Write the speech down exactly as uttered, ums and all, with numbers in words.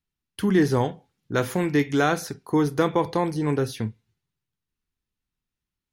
Tous les ans, la fonte des glaces cause d'importantes inondations.